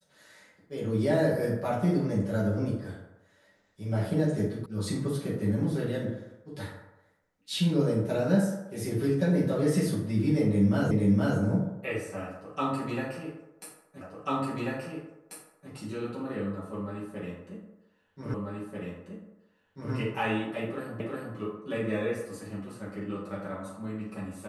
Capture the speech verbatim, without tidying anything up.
pero ya eh, parte de una entrada única. Imagínate, tú, los inputs que tenemos serían, puta, chingo de entradas que se filtran y todavía se subdividen en más, en más, ¿no? Exacto. Aunque mira que, aunque mira que aquí yo lo tomaría de una forma diferente, de una forma diferente, porque hay, hay, por ejemplo, por ejemplo, la idea de estos ejemplos, o sea, que lo tratáramos como de mecanizar.